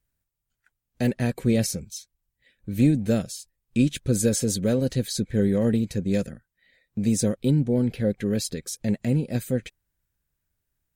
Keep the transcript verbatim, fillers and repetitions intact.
and acquiescence. Viewed thus, each possesses relative superiority to the other. These are inborn characteristics, and any effort